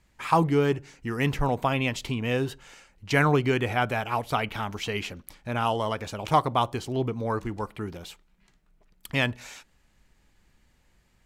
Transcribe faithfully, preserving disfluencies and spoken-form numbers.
how good your internal finance team is, generally good to have that outside conversation. And I'll, uh, like I said, I'll talk about this a little bit more if we work through this. And